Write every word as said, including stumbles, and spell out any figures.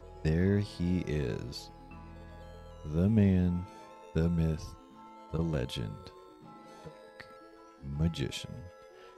There he is. The man, the myth, the legend. Magician.